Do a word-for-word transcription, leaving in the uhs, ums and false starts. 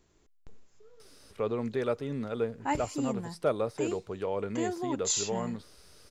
För hade de delat in, eller klassen hade fått ställa sig då på ja eller nej-sida. Så det var en